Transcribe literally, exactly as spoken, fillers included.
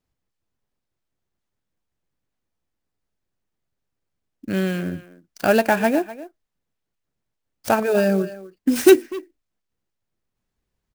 امم اقول لك على حاجه. صاحبي وياهولي.